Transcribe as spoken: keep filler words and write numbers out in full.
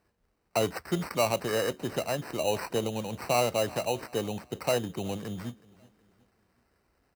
Als Künstler hatte er etliche Einzelausstellungen und zahlreiche Ausstellungsbeteiligungen im Süd